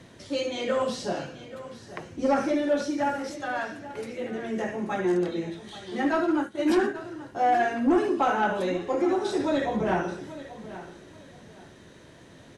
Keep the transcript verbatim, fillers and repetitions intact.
generosa. Y la generosidad está evidentemente acompañándole. Me han dado una cena uh, no impagarle, porque luego se puede comprar.